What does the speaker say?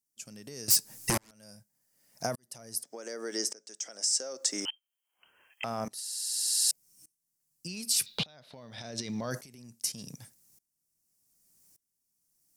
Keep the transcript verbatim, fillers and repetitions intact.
which one it is. They want to advertise whatever it is that they're trying to sell to you. Um, each platform has a marketing team.